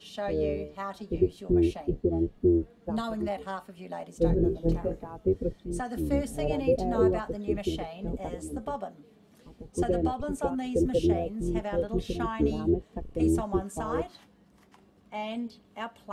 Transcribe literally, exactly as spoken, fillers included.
show you how to use your machine, knowing that half of you ladies don't live in Tauranga. So the first thing you need to know about the new machine is the bobbin. So the bobbins on these machines have our little shiny piece on one side and our